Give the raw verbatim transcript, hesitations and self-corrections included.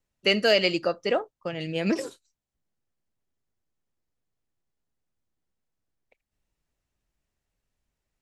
Intento del helicóptero con el miembro.